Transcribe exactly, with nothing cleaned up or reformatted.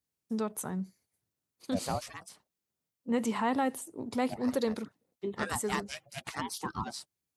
dort sein. Ne, die Highlights gleich ja, unter dem Profil. Ja, ja, der kannst du aus.